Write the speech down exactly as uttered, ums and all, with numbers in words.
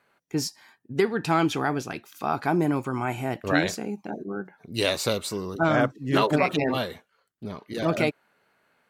Because there were times where I was like, fuck, I'm in over my head. Can right. you say that word? Yes, absolutely. Um, no fucking way. No. Yeah. Okay.